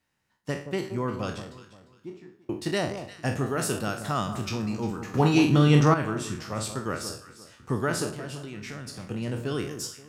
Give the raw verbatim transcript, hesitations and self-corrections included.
that fit your budget. Today at Progressive dot com to join the over twenty-eight million drivers who trust Progressive. Progressive Casualty Insurance Company and Affiliates.